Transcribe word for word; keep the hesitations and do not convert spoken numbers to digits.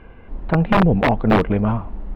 ทั้งที่ผมออกกันหมดเลยมั้ง